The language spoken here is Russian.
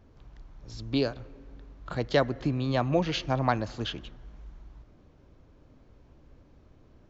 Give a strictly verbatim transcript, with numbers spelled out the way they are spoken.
сбер, хотя бы ты меня можешь нормально слышать?